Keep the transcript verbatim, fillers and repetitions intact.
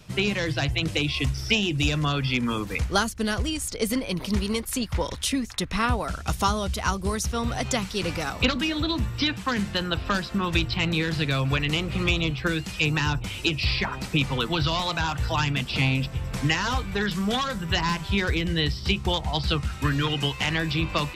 theaters, I think they should see the Emoji Movie. Last but not least is an inconvenient sequel, Truth to Power, a follow-up to Al Gore's film a decade ago. It'll be a little different than the first movie ten years ago. When An Inconvenient Truth came out, it shocked people. It was all about climate change. Now there's more of that here in this sequel, also renewable energy focus.